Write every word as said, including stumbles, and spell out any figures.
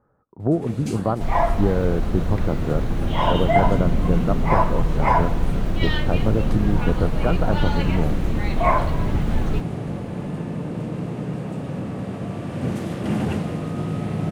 Wo und wie und wann ihr den Podcast hört, aber schreibt man dann in der Samstagsausgabe des Zeitmagazin-Newsletters ganz einfach mit mir.